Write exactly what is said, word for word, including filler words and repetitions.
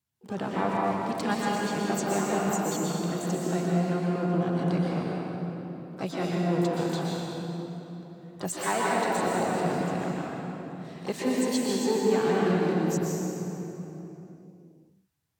darauf, die tatsächlich etwas verletzlich macht als die beiden Neuronen an der Decke, welcher Jubel hat. Das Halten ist aber der Fernseher. Er fühlt sich für sie wie ein Lebens.